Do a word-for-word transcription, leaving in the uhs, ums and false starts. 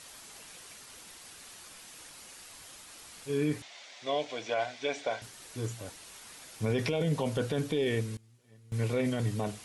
Sí. No, pues ya, ya está. Ya está. Me declaro incompetente en, en el reino animal.